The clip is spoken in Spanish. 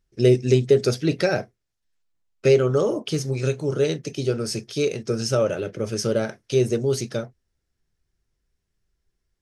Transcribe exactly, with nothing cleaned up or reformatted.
Le, le intento explicar, pero no, que es muy recurrente, que yo no sé qué. Entonces ahora la profesora que es de música